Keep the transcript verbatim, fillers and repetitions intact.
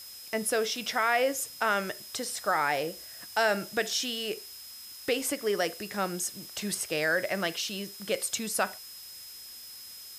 And so she tries um, to scry, um, but she basically, like, becomes too scared and, like, she gets too sucked.